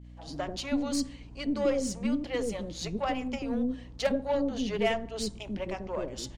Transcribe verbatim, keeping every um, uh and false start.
dativos e dois mil trezentos e quarenta e um de acordos diretos empregatórios.